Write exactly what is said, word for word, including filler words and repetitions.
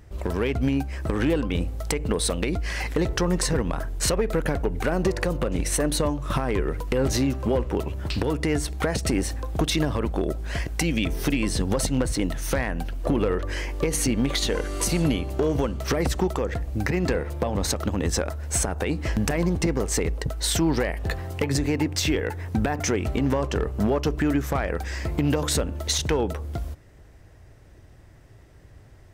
Redmi, Realme, Tecno सँगै इलेक्ट्रोनिक्सहरुमा सबै प्रकारको branded company Samsung, Haier, L G, Whirlpool, Voltage, Prestige, कुचिनाहरुको TV, fridge, washing machine, fan, cooler, AC, mixture, chimney, oven, rice cooker, grinder pound सक्नुहुनेछ। साथै dining table set, शू rack, executive chair, battery, inverter, water purifier, induction stove